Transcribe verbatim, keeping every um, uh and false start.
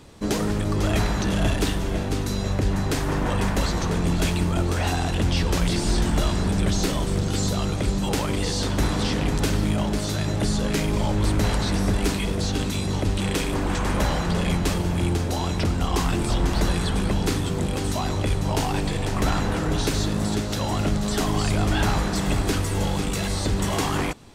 were neglected. Well, it wasn't really like you ever had a choice. Love with yourself and the sound of your voice. Real shame that we all sound the same. Almost makes you think it's an evil game, which we all play whether we want or not. We all plays, we all lose, we all finally rot. And the ground curse since the dawn of time. Somehow it's beautiful, yes, sublime.